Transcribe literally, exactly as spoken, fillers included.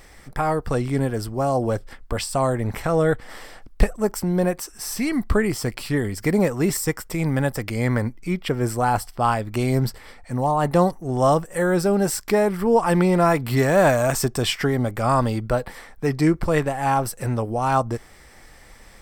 power play unit as well with Brassard and Keller. Pitlick's minutes seem pretty secure. He's getting at least sixteen minutes a game in each of his last five games. And while I don't love Arizona's schedule, I mean, I guess it's a stream-agami, but they do play the Avs and the Wild.